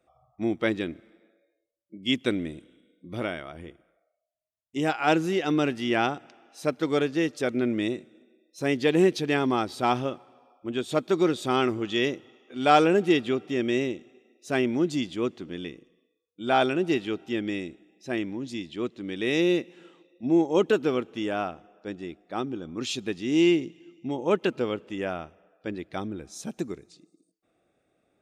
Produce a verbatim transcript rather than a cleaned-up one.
मूं पंहिंजनि गीतनि में भरायो आहे। इहा अर्ज़ी अमर जी आहे सतगुर जे चरणनि में, साईं जॾहिं छॾियां मां साह, मुंहिंजो सतगुरु साण हुजे, लालण जे ज्योतीअ में साईं मुंहिंजी जोति मिले, लालण जे ज्योतीअ में साईं मुंहिंजी जोति मिले। मूं ओटत वरिती आहे पंहिंजे कामिल मुर्शिद जी, मूं ओटत वरिती आहे पंहिंजे कामिल सतगुर जी।